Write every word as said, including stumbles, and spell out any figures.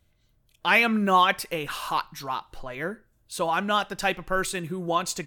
I am not a hot drop player, so I'm not the type of person who wants to